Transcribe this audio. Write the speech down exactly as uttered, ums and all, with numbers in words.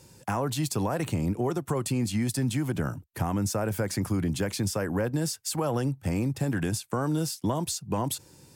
Allergies to lidocaine or the proteins used in Juvederm. Common side effects include injection site redness, swelling, pain, tenderness, firmness, lumps, bumps,